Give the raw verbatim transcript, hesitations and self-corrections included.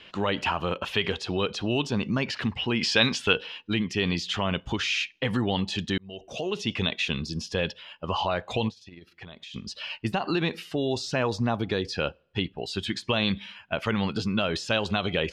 great to have a, a figure to work towards. And it makes complete sense that LinkedIn is trying to push everyone to do more quality connections instead of a higher quantity of connections. Is that limit for Sales Navigator people? So to explain, uh, for anyone that doesn't know, Sales Navigator